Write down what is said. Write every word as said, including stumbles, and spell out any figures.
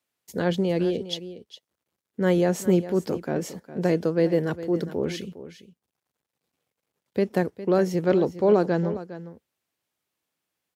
snažnija riječ, najjasniji putokaz da je dovede na put Božji. Petar ulazi vrlo polagano